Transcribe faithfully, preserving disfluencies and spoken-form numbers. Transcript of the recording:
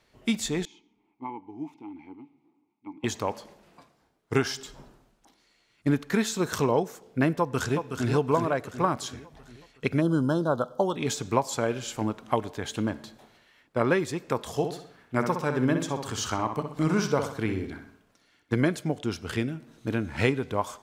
iets is waar we behoefte aan hebben, dan is dat rust. In het christelijk geloof neemt dat begrip een heel belangrijke plaats in. Ik neem u mee naar de allereerste bladzijdes van het Oude Testament. Daar lees ik dat God, nadat hij de mens had geschapen, een rustdag creëerde. De mens mocht dus beginnen met een hele dag